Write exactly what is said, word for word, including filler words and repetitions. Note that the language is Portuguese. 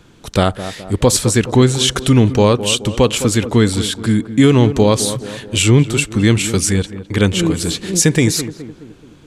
Tá? Eu posso fazer coisas que tu não podes, tu podes fazer coisas que eu não posso, juntos podemos fazer grandes coisas. Sentem isso